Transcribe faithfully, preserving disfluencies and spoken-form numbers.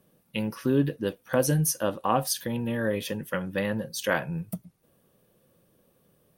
include the presence of off-screen narration from Van Stratten.